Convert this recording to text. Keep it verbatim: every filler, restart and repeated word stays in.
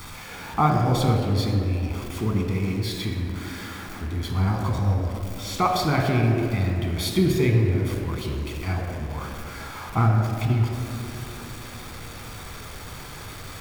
I'm also using the forty days to reduce my alcohol, stop snacking, and do a stew thing of working out more. Um, can you